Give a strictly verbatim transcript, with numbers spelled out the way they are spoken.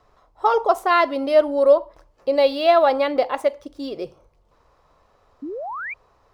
Holko saabi nder wuro ina yeewa nyande aset kikiiɗe.